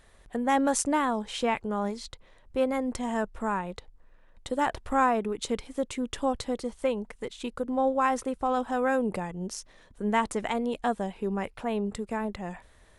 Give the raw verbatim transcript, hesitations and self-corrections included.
And there must now, she acknowledged, be an end to her pride, to that pride which had hitherto taught her to think that she could more wisely follow her own guidance than that of any other who might claim to guide her.